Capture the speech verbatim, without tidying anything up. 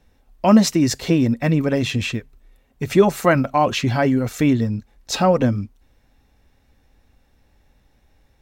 Honesty is key in any relationship. If your friend asks you how you are feeling, tell them.